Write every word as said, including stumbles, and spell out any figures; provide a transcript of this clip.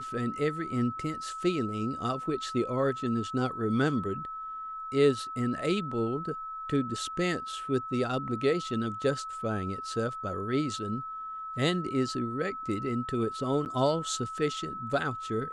and every intense feeling of which the origin is not remembered is enabled to dispense with the obligation of justifying itself by reason, and is erected into its own all-sufficient voucher